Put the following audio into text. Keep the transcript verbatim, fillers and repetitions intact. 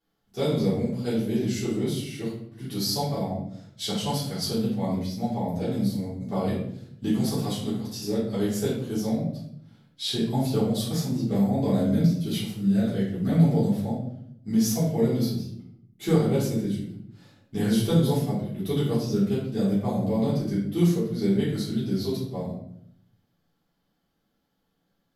Ça, nous avons prélevé les cheveux sur plus de cent parents cherchant à se faire soigner pour un épuisement parental et nous avons comparé les concentrations de cortisol avec celles présentes chez environ soixante-dix parents dans la même situation familiale avec le même nombre d'enfants, mais sans problème de ce type. Que révèle cette étude? Les résultats nous ont frappés. Le taux de cortisol capillaire des parents burn-out était deux fois plus élevé que celui des autres parents.